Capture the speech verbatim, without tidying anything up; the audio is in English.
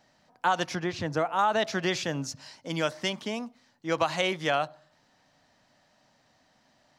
are the traditions, or are there traditions in your thinking, your behavior,